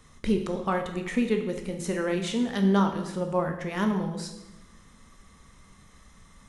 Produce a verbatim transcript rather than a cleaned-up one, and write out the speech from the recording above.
People are to be treated with consideration and not as laboratory animals.